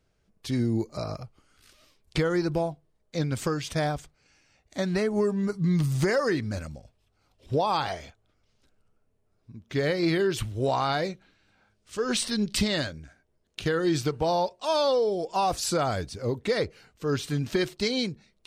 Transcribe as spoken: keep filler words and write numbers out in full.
to uh, carry the ball in the first half, and they were m- very minimal. Why? Okay, here's why. First and ten, carries the ball. Oh, offsides. Okay, first and fifteen,